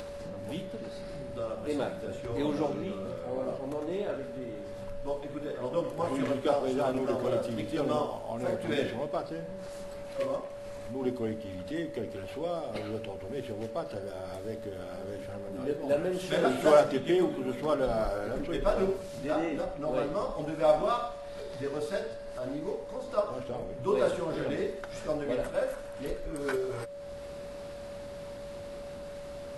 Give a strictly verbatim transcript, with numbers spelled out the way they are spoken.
vite. Et maintenant. Et aujourd'hui, on, on en est avec des... Bon, écoutez, alors donc moi je regarde déjà nous les collectivités, on, on est retombé sur vos pattes. Hein. Comment? Nous les collectivités, quelles qu'elles soient, vous êtes retombés sur vos pattes avec, avec la même chose. Que ce soit la T P ou que ce soit la... la mais pas nous. Là, là, normalement, on devait avoir des recettes à niveau constant. constant oui. Dotation gelée jusqu'en deux mille treize, mais... Euh,